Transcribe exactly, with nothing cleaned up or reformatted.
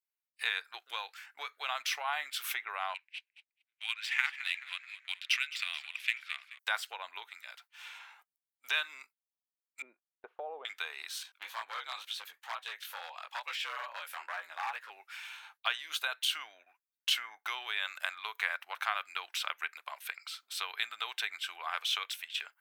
uh, well, when I'm trying to figure out what is happening, on what the trends are, what the things are, that's what I'm looking at. Then the following days, if I'm working on a specific project for a publisher, or if I'm writing an article, I use that tool to go in and look at what kind of notes I've written about things. So in the note-taking tool, I have a search feature.